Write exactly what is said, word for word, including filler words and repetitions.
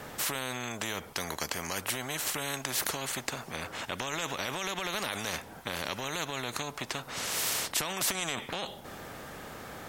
프렌드였던 것 같아요. My dreamy friend is 커피 피터. 네. 애벌레, 애벌레 벌레가 낫네. 네. 애벌레 벌레 커피 피터. 정승희님, 어?